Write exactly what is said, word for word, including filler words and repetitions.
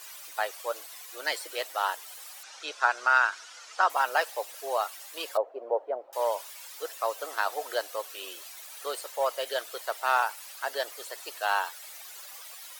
ไปคนอยู่ในสิบเอ็ดบาทที่ผ่านมาชาวบ้านหลายครอบครัวมีเขากินบ่เพียงพออึดเขาถึงหาหกเดือนต่อปีโดยเฉพาะในเดือนพฤษภาคมหาเดือนพฤศจิกา